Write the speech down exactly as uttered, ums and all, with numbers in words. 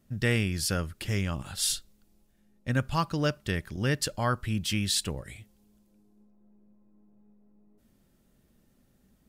Days of Chaos, an apocalyptic lit R P G story.